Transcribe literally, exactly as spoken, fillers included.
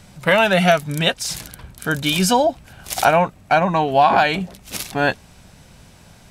Apparently they have mitts for diesel. I don't I don't know why, but